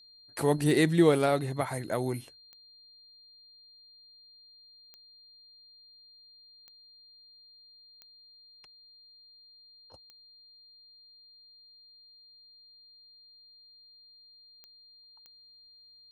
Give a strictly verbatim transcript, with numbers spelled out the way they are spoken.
وجه قبلي ولا وجه بحري الاول؟